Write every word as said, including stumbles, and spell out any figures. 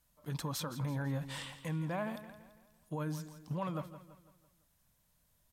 into a certain area. And that was one of the